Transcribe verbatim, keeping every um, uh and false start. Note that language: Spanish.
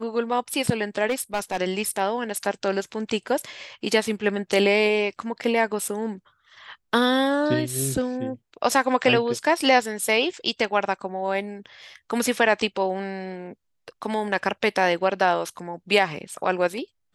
Google Maps, si solo entrar, es- va a estar el listado, van a estar todos los punticos y ya simplemente le, como que le hago zoom. Ah, Sí, zoom. sí. O sea, como que lo Antes, buscas, le hacen save y te guarda como en, como si fuera tipo un, como una carpeta de guardados, como viajes o algo así.